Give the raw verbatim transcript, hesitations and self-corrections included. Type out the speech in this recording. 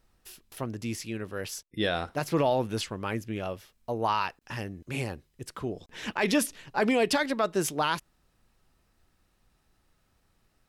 f- from the D C universe. Yeah. That's what all of this reminds me of a lot. And man, it's cool. I just, I mean, I talked about this last